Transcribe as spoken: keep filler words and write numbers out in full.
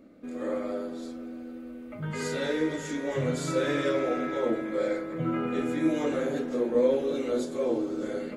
Say what you wanna say, I won't go back. If you wanna hit the road, then let's go then.